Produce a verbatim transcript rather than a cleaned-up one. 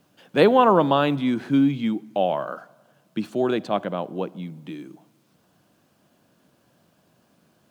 They want to remind you who you are before they talk about what you do.